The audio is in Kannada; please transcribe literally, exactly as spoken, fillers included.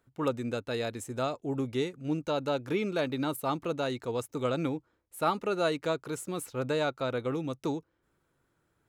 ತುಪ್ಪುಳದಿಂದ ತಯಾರಿಸಿದ ಉಡುಗೆ ಮುಂತಾದ ಗ್ರೀನ್ಲ್ಯಾಂಡಿನ ಸಾಂಪ್ರದಾಯಿಕ ವಸ್ತುಗಳನ್ನು, ಸಾಂಪ್ರದಾಯಿಕ ಕ್ರಿಸ್ಮಸ್ ಹೃದಯಾಕಾರಗಳು ಮತ್ತು